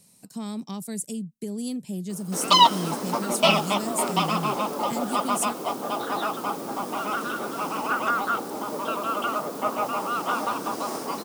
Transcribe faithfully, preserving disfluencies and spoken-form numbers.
dot com offers a billion pages of historical newspapers from the U S and Europe, and you can search...